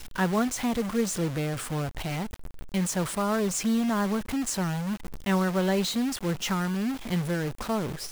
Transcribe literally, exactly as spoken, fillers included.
I once had a grizzly bear for a pet, and so far as he and I were concerned, our relations were charming and very close.